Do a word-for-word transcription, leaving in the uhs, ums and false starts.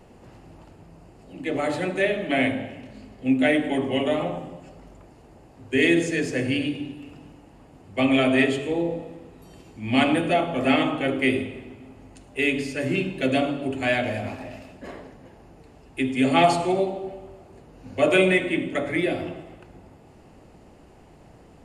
उनके भाषण थे, मैं उनका ही कोट बोल रहा हूं। देर से सही बांग्लादेश को मान्यता प्रदान करके एक सही कदम उठाया गया है। इतिहास को बदलने की प्रक्रिया